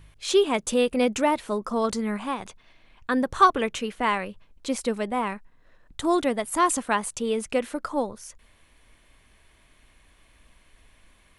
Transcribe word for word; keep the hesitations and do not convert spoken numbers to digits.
She had taken a dreadful cold in her head, and the poplar tree fairy, just over there, told her that sassafras tea is good for colds.